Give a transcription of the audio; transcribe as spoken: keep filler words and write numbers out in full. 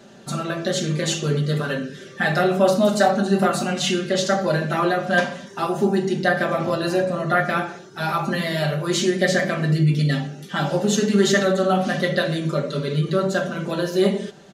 Personal একটা sure cash করে নিতে পারেন। হ্যাঁ, তাহলে প্রশ্ন হচ্ছে আপনি যদি পার্সোনাল শিওর ক্যাশটা করেন তাহলে আপনার উপবৃত্তির টাকা বা কলেজের কোনো টাকা আপনার ওই শিওর ক্যাশ অ্যাকাউন্টে দিবে কিনা। হ্যাঁ, অবশ্যই দিবে, সেটার জন্য আপনাকে একটা লিঙ্ক করতে হবে। লিঙ্কটা হচ্ছে আপনার কলেজে